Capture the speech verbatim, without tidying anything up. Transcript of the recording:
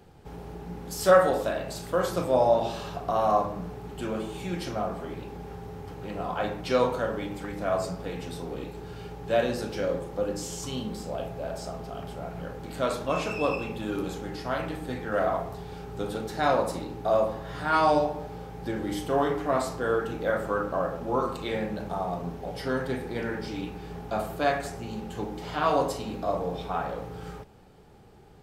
Several things. First of all, um, do a huge amount of reading. You know, I joke I read three thousand pages a week. That is a joke, but it seems like that sometimes around here. Because much of what we do is we're trying to figure out the totality of how the Restoring Prosperity effort, our work in um, alternative energy, affects the totality of Ohio.